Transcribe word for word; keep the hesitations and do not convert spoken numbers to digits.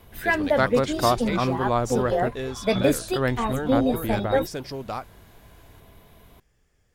From the British cost India unreliable record is the district has been a center.